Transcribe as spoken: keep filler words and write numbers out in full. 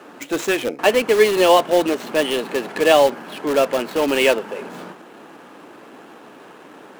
decision. I think the reason they're upholding the suspension is because Goodell screwed up on so many other things.